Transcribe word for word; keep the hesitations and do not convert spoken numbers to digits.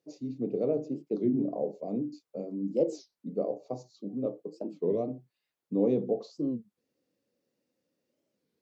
mit relativ geringem Aufwand, ähm, jetzt, die wir auch fast zu hundert Prozent fördern, neue Boxen